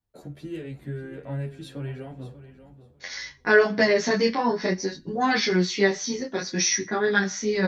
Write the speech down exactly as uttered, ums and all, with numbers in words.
Accroupi avec, heu, en appui sur les jambes? Alors, beh, ça dépend en fait. Moi, je suis assise parce que je suis quand même assez,